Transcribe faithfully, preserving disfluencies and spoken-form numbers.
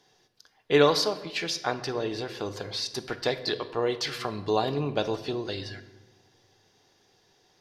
It also features anti-laser filters to protect the operator from blinding battlefield laser.